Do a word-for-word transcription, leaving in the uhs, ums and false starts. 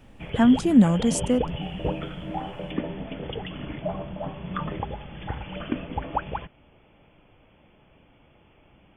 Haven't you noticed it?